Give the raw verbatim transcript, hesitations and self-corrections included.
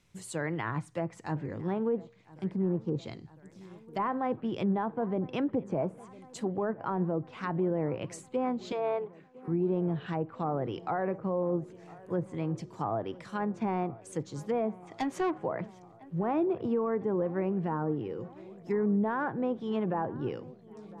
certain aspects of your language and communication. That might be enough of an impetus to work on vocabulary expansion, reading high-quality articles, listening to quality content such as this, and so forth. When you're delivering value, you're not making it about you.